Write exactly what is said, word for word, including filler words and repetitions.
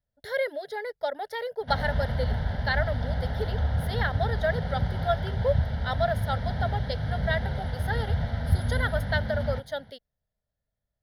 ଥରେ ମୁଁ ଜଣେ କର୍ମଚାରୀଙ୍କୁ ବାହାର କରିଦେଲି, କାରଣ ମୁଁ ଦେଖିଲି ସେ ଆମର ଜଣେ ପ୍ରତିଦ୍ୱନ୍ଦ୍ୱୀଙ୍କୁ ଆମର ସର୍ବୋତ୍ତମ ଟେକ୍ନୋକ୍ରାଟଙ୍କ ବିଷୟରେ ସୂଚନା ହସ୍ତାନ୍ତର କରୁଛନ୍ତି।